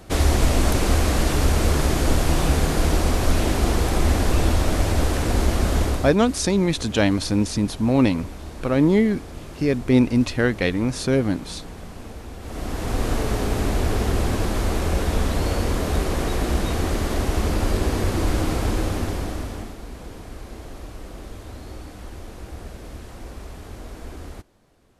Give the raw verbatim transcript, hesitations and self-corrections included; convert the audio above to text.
I had not seen Mister Jameson since morning, but I knew he had been interrogating the servants.